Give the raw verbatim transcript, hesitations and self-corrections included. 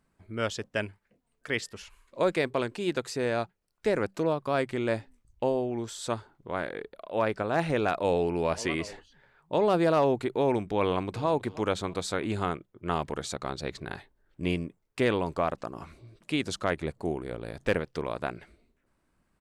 myös sitten Kristus. Oikein paljon kiitoksia ja tervetuloa kaikille Oulussa, vai aika lähellä Oulua Ollaan siis. Oulussa. Ollaan vielä Oulun puolella, mutta Haukipudas on tuossa ihan naapurissa kanssa, eikö näin? Niin kellon kartanoa. Kiitos kaikille kuulijoille ja tervetuloa tänne.